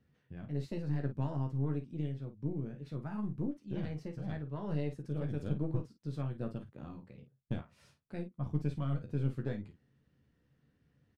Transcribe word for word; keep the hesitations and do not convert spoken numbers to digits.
Ja. En dus steeds als hij de bal had, hoorde ik iedereen zo boeien. Ik zo, waarom boet iedereen ja, steeds als ja. hij de bal heeft? En toen had ik dat gegoogeld, toen zag ik dat, dacht ik, oh, oké. Okay. Ja, oké. Okay. Maar goed, het is, maar, het is een verdenking.